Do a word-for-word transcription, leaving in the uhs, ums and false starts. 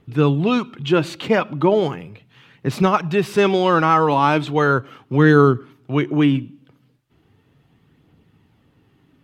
the loop just kept going. It's not dissimilar in our lives where we're, we... we